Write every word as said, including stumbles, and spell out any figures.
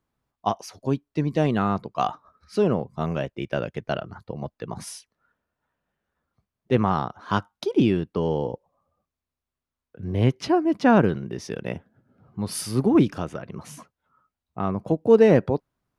あ、そこ行ってみたいなとか、そういうのを考えていただけたらなと思ってます。で、まあ、はっきり言うと、めちゃめちゃあるんですよね。もうすごい数あります。あの、ここでポッ